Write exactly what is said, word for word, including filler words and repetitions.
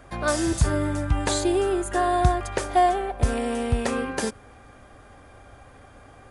until she's got her